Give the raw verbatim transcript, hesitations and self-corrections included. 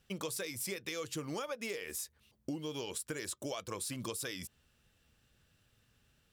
cinco, seis, siete, ocho, nueve, diez. uno, dos, tres, cuatro, cinco, seis.